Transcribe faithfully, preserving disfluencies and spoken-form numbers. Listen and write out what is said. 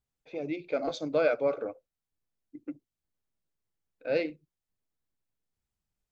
فيها دي كان اصلا ضايع بره. اي.